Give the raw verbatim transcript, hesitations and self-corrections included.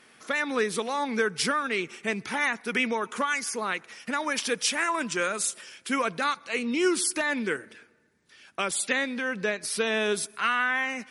families along their journey and path to be more Christ-like. And I wish to challenge us to adopt a new standard. A standard that says, I